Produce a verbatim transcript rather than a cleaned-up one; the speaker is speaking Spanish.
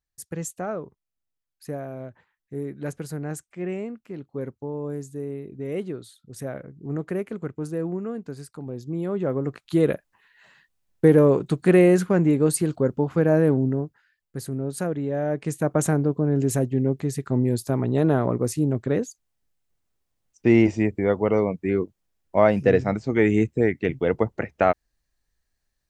es prestado. O sea, eh, las personas creen que el cuerpo es de, de ellos. O sea, uno cree que el cuerpo es de uno, entonces como es mío, yo hago lo que quiera. Pero tú crees, Juan Diego, si el cuerpo fuera de uno, pues uno sabría qué está pasando con el desayuno que se comió esta mañana o algo así, ¿no crees? Sí, sí, estoy de acuerdo contigo. Ah, Sí. interesante eso que dijiste, que el cuerpo es prestado.